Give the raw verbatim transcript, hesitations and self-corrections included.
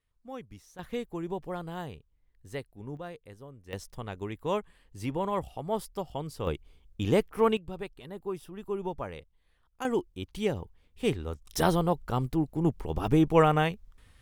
মই বিশ্বাসেই কৰিব পৰা নাই যে কোনোবাই এজন জ্যেষ্ঠ নাগৰিকৰ জীৱনৰ সমস্ত সঞ্চয় ইলেক্ট্ৰনিকভাৱে কেনেকৈ চুৰি কৰিব পাৰে আৰু এতিয়াও সেই লজ্জাজনক কামটোৰ কোনো প্ৰভাৱেই পৰা নাই।